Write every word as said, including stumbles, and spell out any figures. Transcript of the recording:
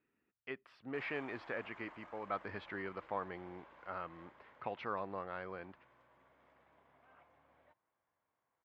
Its mission is to educate people about the history of the farming um, culture on Long Island.